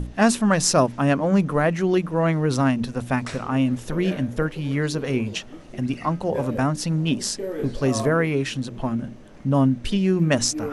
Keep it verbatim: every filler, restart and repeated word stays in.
As for myself, I am only gradually growing resigned to the fact that I am three and thirty years of age, and the uncle of a bouncing niece, who plays variations upon Non più mesta.